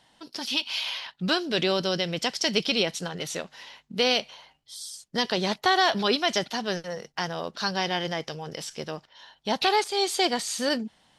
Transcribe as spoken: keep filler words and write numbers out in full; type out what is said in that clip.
本当に文武両道でめちゃくちゃできるやつなんですよ。で、なんかやたら、もう今じゃ多分、あの、考えられないと思うんですけど、やたら先生がすっ